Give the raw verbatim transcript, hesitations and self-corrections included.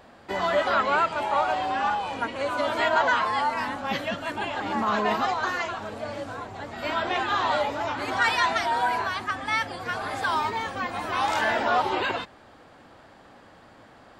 จะถามว่ามาซ้อกันหลังเอเชียใช่ไหมเมาเลยมีใครอยากถ่ายรูปอีกไหมครั้งแรกหรือครั้งที่สอง